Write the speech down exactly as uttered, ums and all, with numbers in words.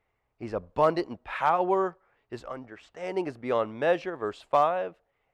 He's abundant in power. His understanding is beyond measure. Verse five.